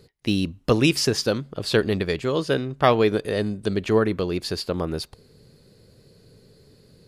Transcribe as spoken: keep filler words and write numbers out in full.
the belief system of certain individuals, and probably the, and the majority belief system on this